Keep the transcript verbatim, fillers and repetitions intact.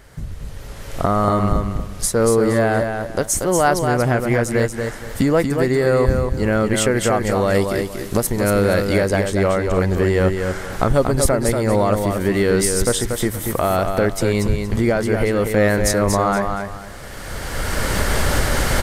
Um, so, so yeah, yeah, that's, that's the last the move I have for you guys today. today. If you like the video, you know, be sure to drop me a like. like. It lets me know that you guys actually are enjoying the video. I'm hoping to start making a lot of FIFA videos, especially for FIFA uh, thirteen. If you guys are Halo fans, so am I.